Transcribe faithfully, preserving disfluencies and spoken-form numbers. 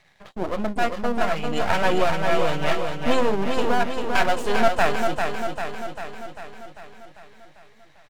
ถูกว่ามันได้เท่าไหร่หรืออะไรอะไรอย่างเงี้ยไม่รู้ที่ว่าเราซื้อมาแปดสิบ